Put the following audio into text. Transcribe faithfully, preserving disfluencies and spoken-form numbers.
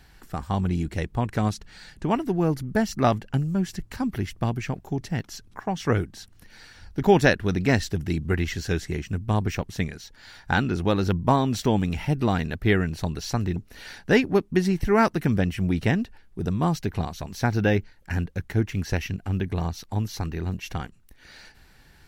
for Harmony U K podcast to one of the world's best-loved and most accomplished barbershop quartets, Crossroads. The quartet were the guest of the British Association of Barbershop Singers, and as well as a barnstorming headline appearance on the Sunday, they were busy throughout the convention weekend with a masterclass on Saturday and a coaching session under glass on Sunday lunchtime.